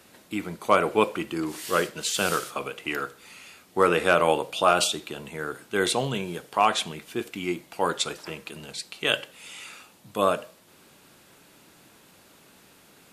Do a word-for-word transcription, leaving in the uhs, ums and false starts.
even quite a whoop-de-doo right in the center of it here, where they had all the plastic in here. There's only approximately fifty-eight parts, I think, in this kit, but